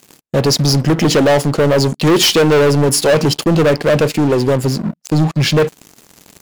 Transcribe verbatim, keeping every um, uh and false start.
hätte es ein bisschen glücklicher laufen können. Also die Höchststände, da sind wir jetzt deutlich drunter bei Quantafuel. Also wir haben vers- versucht, einen Schnitt